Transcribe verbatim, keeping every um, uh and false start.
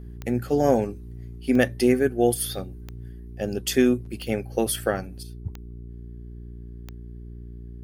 In Cologne, he met David Wolfson, and the two became close friends.